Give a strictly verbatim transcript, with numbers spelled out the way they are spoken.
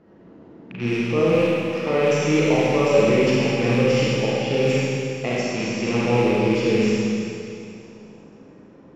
The firm currently offers a range of membership options at its Singapore locations.